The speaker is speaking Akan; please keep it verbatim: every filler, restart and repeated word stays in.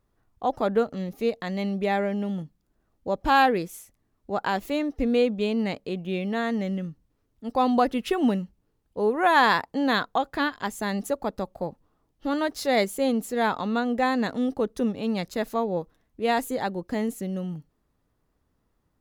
ɔkɔdɔ mfe anan biara no mu. Wɔ Paris, wɔ afe mpem abien na aduonu anan mu, nkɔmbɔtwitwi owura a na ɔka Asante Kɔtɔkɔ ho no kyerɛ sentire a ɔman Ghana nkotum anya kyɛfa wɔ wiase agokansi no mu.